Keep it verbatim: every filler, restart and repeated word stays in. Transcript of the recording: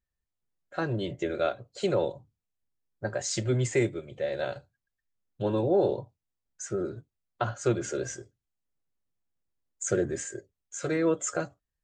タンニンっていうのが木のなんか渋み成分みたいなものを、そう、あ、そうです、そうです。それです。それを使っ